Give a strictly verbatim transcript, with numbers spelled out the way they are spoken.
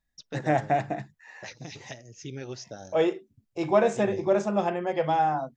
pero sí me gusta. Oye, ¿y cuáles, ser, ¿y cuáles son los animes que más